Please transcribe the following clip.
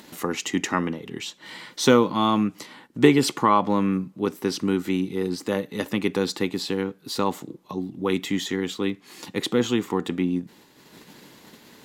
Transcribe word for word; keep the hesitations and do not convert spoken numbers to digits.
first two Terminators. So, um, biggest problem with this movie is that I think it does take itself way too seriously, especially for it to be